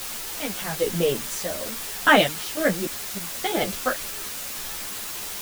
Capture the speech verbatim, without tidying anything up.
and have it made so. I am sure you consent, for